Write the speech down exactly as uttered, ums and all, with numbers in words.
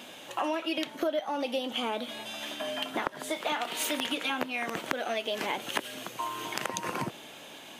I want you to put it on the gamepad. Now, sit down. Sit, get down here and put it on the gamepad.